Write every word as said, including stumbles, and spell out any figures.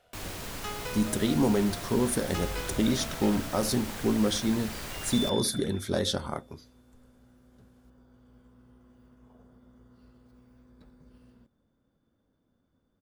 Die Drehmomentkurve einer Drehstrom-Asynchronmaschine sieht aus wie ein Fleischerhaken.